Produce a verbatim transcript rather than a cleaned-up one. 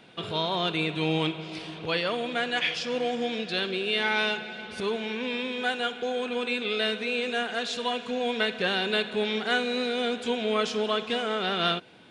خالدون ويوم نحشرهم جميعا ثم نقول للذين أشركوا مكانكم أنتم وشركاء